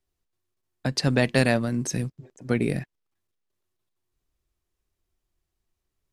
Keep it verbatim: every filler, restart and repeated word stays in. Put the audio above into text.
अच्छा बेटर है वन से, बढ़िया है।